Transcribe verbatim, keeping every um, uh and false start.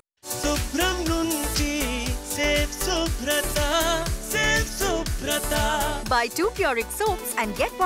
శుభ్రం నుంచి సేఫ్ శుభ్రత, సేఫ్ శుభ్రత. Buy two Purix soaps and get one